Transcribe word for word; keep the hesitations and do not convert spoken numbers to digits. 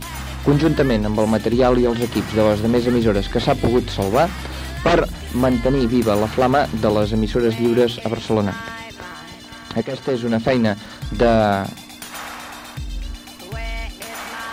conjuntament amb el material i els equips de les demés emissores que s'ha pogut salvar, per mantenir viva la flama de les emissores lliures a Barcelona. Aquesta és una feina de